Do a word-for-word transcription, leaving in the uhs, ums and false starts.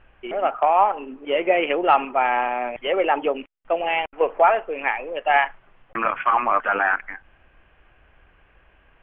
Rất là khó, dễ gây hiểu lầm và dễ bị lạm dụng. Công an vượt quá cái quyền hạn của người ta. Em là Phong ở Đà Lạt.